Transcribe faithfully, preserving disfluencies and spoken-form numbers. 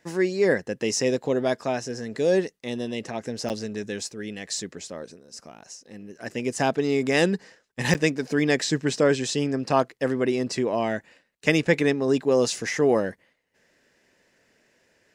every year that they say the quarterback class isn't good, and then they talk themselves into there's three next superstars in this class. And I think it's happening again. And I think the three next superstars you're seeing them talk everybody into are Kenny Pickett and Malik Willis for sure.